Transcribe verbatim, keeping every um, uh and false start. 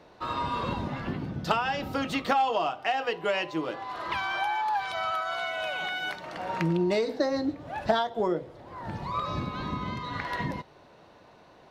Tai Fujikawa, Avid graduate. Nathan Hackworth.